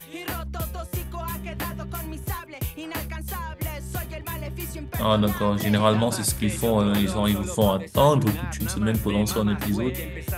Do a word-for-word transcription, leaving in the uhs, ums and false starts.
Y roto tosico ha quedado con mi sable inalcanzable. Soy el maleficio imperdonable. Ah d'accord, généralement c'est ce qu'ils font, ils, sont, ils vous font attendre toute une semaine pour lancer un épisode.